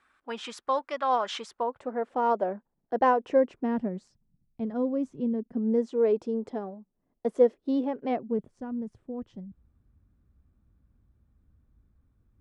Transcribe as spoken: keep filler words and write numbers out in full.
When she spoke at all, she spoke to her father about church matters, and always in a commiserating tone, as if he had met with some misfortune.